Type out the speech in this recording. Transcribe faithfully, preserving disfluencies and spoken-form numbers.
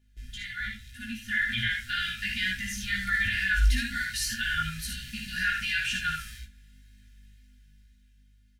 January twenty-third. Yeah. Um, again, this year we're going to have two groups, um, so people have the option of